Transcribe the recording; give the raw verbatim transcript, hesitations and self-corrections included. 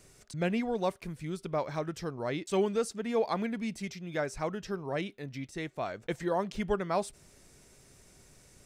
Many were left confused about how to turn right, so in this video, I'm going to be teaching you guys how to turn right in G T A five. If you're on keyboard and mouse,